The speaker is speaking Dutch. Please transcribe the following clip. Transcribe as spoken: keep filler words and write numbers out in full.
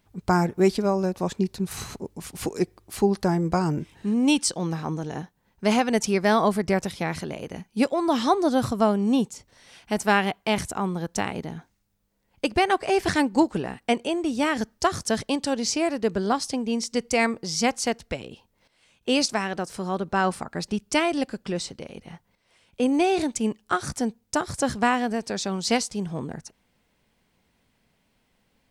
een paar, weet je wel, het was niet een f- f- fulltime baan. Niets onderhandelen. We hebben het hier wel over dertig jaar geleden. Je onderhandelde gewoon niet. Het waren echt andere tijden. Ik ben ook even gaan googlen en in de jaren tachtig introduceerde de Belastingdienst de term Z Z P. Eerst waren dat vooral de bouwvakkers die tijdelijke klussen deden. In negentien achtentachtig waren het er zo'n zestienhonderd.